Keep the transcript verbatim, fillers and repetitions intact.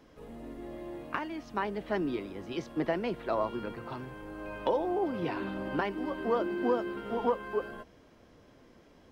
Alles meine Familie. Sie ist mit der Mayflower rübergekommen. Oh ja, mein Ur, Ur, Ur, Ur, Ur, Ur.